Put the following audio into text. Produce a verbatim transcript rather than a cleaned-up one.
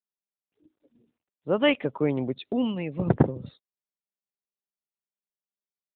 Задай какой-нибудь умный вопрос.